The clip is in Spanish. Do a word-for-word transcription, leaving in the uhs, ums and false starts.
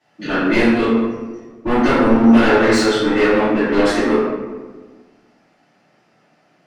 Adviento cuenta con un parabrisas mediano de plástico.